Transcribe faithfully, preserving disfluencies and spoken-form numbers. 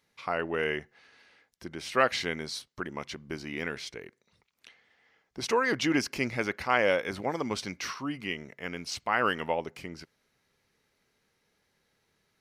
highway to destruction is pretty much a busy interstate. The story of Judah's king Hezekiah is one of the most intriguing and inspiring of all the kings.